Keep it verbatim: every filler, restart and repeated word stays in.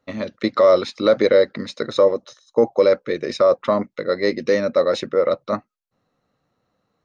et pikaajaliste läbirääkimistega saavutatud kokkuleppeid ei saa Trump ega keegi teine tagasi pöörata.